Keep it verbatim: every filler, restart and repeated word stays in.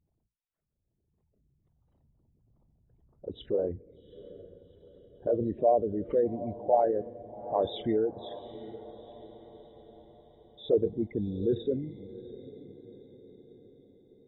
Let's pray. Heavenly Father, we pray that you quiet our spirits so that we can listen